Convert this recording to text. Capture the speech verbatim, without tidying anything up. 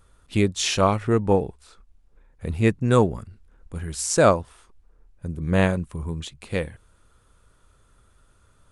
He had shot her both, and hit no one but herself and the man for whom she cared.